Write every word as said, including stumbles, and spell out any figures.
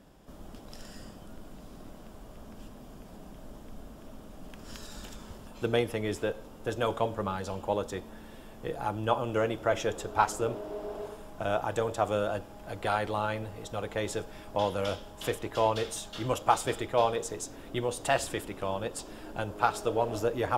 The main thing is that there's no compromise on quality. I'm not under any pressure to pass them. Uh, I don't have a, a, a guideline. It's not a case of, oh, there are fifty cornets, you must pass fifty cornets. It's, you must test fifty cornets and pass the ones that you're happy